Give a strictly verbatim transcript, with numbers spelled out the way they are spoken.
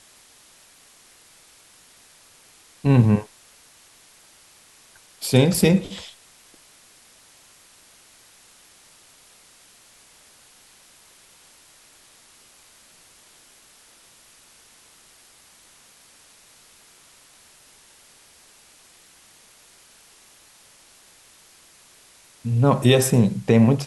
Uhum. Sim, sim. Não, e assim, tem muitos.